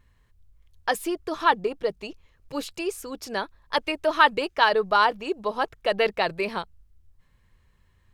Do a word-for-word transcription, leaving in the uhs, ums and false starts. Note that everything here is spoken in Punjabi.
ਅਸੀਂ ਤੁਹਾਡੇ ਪ੍ਰਤੀ ਪੁਸ਼ਟੀ ਸੂਚਨਾ ਅਤੇ ਤੁਹਾਡੇ ਕਾਰੋਬਾਰ ਦੀ ਬਹੁਤ ਕਦਰ ਕਰਦੇ ਹਾਂ।